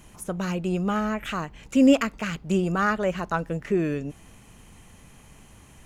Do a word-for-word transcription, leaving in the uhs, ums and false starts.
สบายดีมากค่ะที่นี่อากาศดีมากเลยค่ะตอนกลางคืน